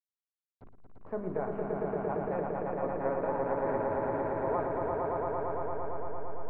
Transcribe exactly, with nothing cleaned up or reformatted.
Kamida.